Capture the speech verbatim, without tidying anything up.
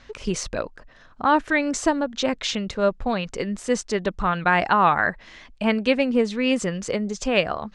he spoke, offering some objection to a point insisted upon by R, and giving his reasons in detail.